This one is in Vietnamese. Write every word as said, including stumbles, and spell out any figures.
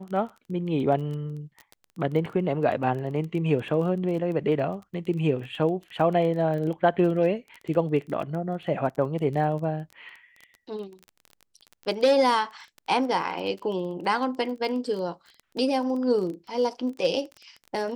đó, mình nghĩ bạn bạn nên khuyên em gái bạn là nên tìm hiểu sâu hơn về cái vấn đề đó, nên tìm hiểu sâu sau này là lúc ra trường rồi ấy thì công việc đó nó nó sẽ hoạt động như thế nào và Ừ. Vấn đề là em gái cũng đang còn phân vân chưa đi theo ngôn ngữ hay là kinh tế. Ờ,